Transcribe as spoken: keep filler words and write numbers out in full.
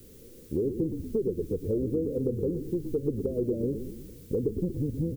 will consider the proposal on the basis of the guidelines when the P P P